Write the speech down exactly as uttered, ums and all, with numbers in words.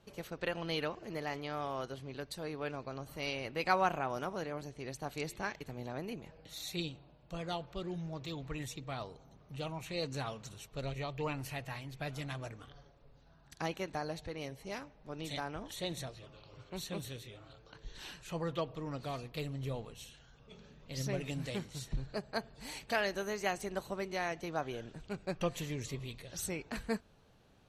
que fue pregonero en el año dos mil ocho y, bueno, conoce de cabo a rabo, ¿no?, podríamos decir, esta fiesta i també la vendimia. Sí, però per un motiu principal. Jo no sé els altres, però jo durant set anys vaig anar a Vermà. Ai, què tal l'experiència? Bonita, sí, no? Sensacional, sensacional. Sobretot per una cosa, que érem joves. Eren sí. mercantells. Claro, entonces ya siendo joven ya, ya iba bien. Tot se justifica. Sí.